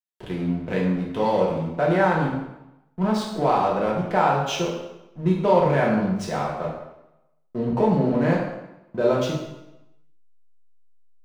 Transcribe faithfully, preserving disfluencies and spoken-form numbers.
tre imprenditori italiani, una squadra di calcio di Torre Annunziata, un comune della città